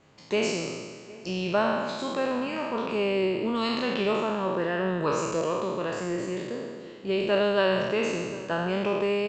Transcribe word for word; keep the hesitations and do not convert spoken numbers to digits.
y va súper unido porque uno entra al quirófano a operar un huesito roto, por así decirlo, y ahí está la anestesia, también roté